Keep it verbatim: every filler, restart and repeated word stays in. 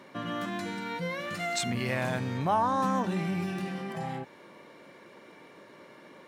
It's me and Molly.